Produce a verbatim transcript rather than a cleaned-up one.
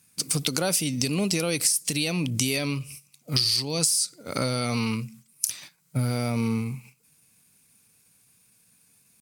fotografii de nuntă erau extrem de jos, um, um,